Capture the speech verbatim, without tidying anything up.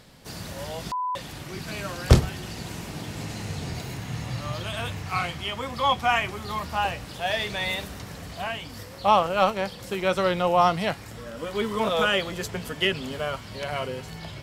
Oh, shit. We paid our rent, lady. Uh, Alright, yeah, we were going to pay. We were going to pay. Hey, man. Hey. Oh, yeah, okay. So you guys already know why I'm here. Yeah, we, we were going to uh, pay. We've just been forgetting, you know. You know how it is.